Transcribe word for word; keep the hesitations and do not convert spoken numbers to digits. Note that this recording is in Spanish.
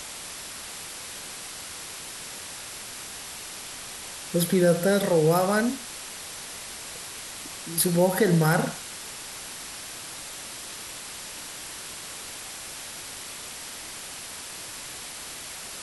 Los piratas robaban, supongo que el mar.